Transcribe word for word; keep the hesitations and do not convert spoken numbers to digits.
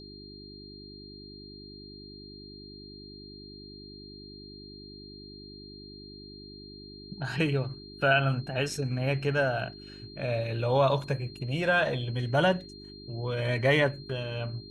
ايوه فعلا تحس ان هي كده، آه، اللي هو اختك الكبيره اللي من البلد وجايه